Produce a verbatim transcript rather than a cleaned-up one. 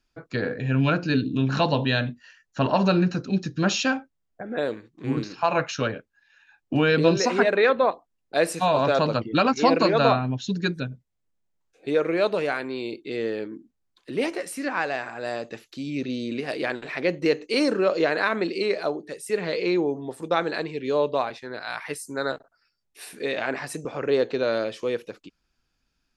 هرمونات لل- للغضب يعني. فالافضل ان انت تقوم تتمشى تمام. امم وتتحرك شويه. هي ال- هي وبنصحك. الرياضة، آسف اه اتفضل، قطعتك لا لا يعني، هي اتفضل، ده الرياضة مبسوط جدا. هي الرياضة يعني آم، ليها تأثير على على تفكيري، ليها يعني الحاجات ديت ايه الرياضة، يعني اعمل ايه او تأثيرها ايه، والمفروض اعمل انهي رياضة عشان احس ان انا ف- يعني حسيت بحرية كده شوية في تفكيري.